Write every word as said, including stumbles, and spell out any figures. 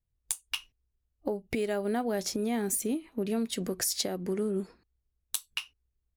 Obupiira buna bwa kinyaatsi buri omu kibokisi kya bururu.